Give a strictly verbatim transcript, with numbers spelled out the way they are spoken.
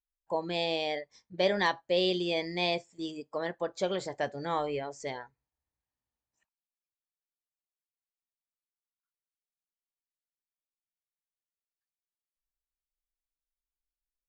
comer, ver una peli en Netflix, comer pochoclo y ya está tu novio, o sea.